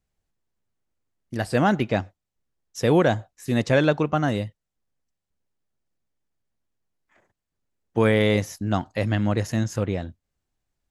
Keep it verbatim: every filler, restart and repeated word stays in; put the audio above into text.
La semántica, segura, sin echarle la culpa a nadie. Pues no, es memoria sensorial.